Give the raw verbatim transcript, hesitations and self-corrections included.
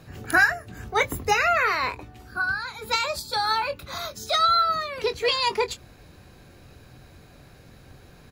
Huh? What's that? Huh? Is that a shark? Shark! Katrina, Katrina.